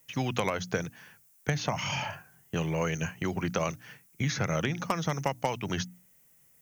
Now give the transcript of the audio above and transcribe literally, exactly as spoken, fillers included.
juutalaisten Pesach, jolloin juhlitaan Israelin kansan vapautumista